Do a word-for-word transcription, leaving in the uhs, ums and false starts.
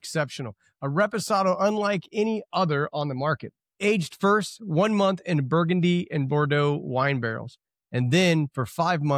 exceptional. A Reposado unlike any other on the market. Aged first, one month in Burgundy and Bordeaux wine barrels. And then for five months,